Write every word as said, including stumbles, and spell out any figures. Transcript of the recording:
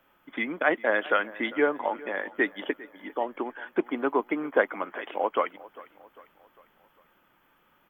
點解誒上次央行誒即係議息會議當中都見到個經濟嘅問題所在？